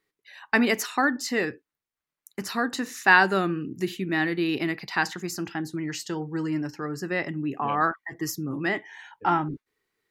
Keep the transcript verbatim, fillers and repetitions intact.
I mean, it's hard to it's hard to fathom the humanity in a catastrophe sometimes when you're still really in the throes of it, and we are yeah. at this moment. Yeah. Um,